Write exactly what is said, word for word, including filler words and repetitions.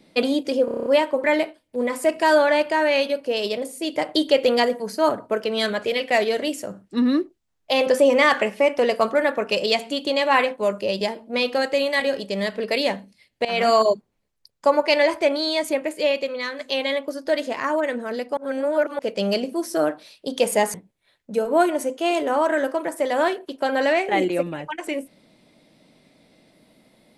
y dije, voy a comprarle una secadora de cabello que ella necesita y que tenga difusor, porque mi mamá tiene el cabello rizo. Ujú. Entonces dije, nada, perfecto, le compro una porque ella sí tiene varias, porque ella es médico veterinario y tiene una peluquería. Ajá. Pero como que no las tenía, siempre eh, terminaban, era en el consultorio y dije, ah, bueno, mejor le compro un Nurmo que tenga el difusor y que sea así. Yo voy, no sé qué, lo ahorro, lo compro, se lo doy y cuando lo ve, Salió se queda mal. con la